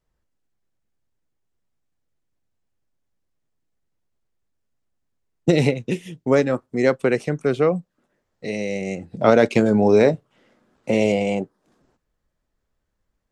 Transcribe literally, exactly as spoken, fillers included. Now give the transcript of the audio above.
Bueno, mira, por ejemplo, yo, eh, ahora que me mudé, eh,